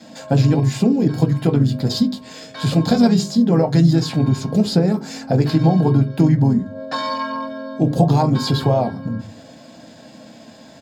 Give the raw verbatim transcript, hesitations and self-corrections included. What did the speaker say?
Ingénieurs du son et producteurs de musique classique, se sont très investis dans l'organisation de ce concert avec les membres de Tohu Bohu. Au programme ce soir,